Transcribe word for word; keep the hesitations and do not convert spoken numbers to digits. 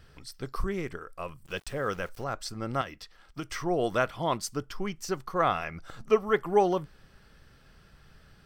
the creator of The Terror That Flaps in the Night, the troll that haunts the tweets of crime, the Rickroll of